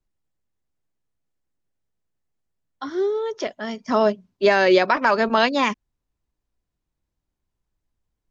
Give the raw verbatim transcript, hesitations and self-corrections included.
Á, trời ơi, thôi, giờ giờ bắt đầu cái mới nha.